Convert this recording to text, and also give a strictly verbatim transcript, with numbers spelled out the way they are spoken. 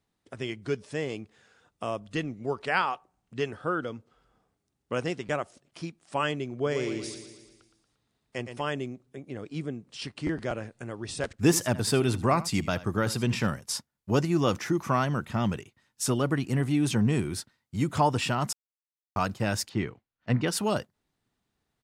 I think, a good thing. Uh, didn't work out, didn't hurt them, but I think they got to f- keep finding ways. ways. And, and finding, you know, even Shakir got a, a reception. This episode is brought to you by Progressive Insurance. Whether you love true crime or comedy, celebrity interviews or news, you call the shots on Podcast Q. And guess what?